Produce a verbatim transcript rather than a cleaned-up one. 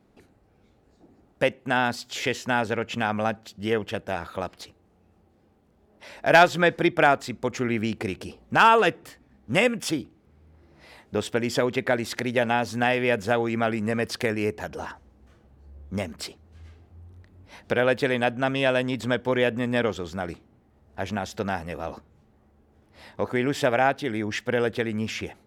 pätnásť šestnásť ročná mladí dievčatá a chlapci. Raz sme pri práci počuli výkriky. Nálet! Nemci! Dospelí sa utekali skryť a nás najviac zaujímali nemecké lietadlá. Nemci. Preleteli nad nami, ale nič sme poriadne nerozoznali. Až nás to nahnevalo. O chvíľu sa vrátili, už preleteli nižšie.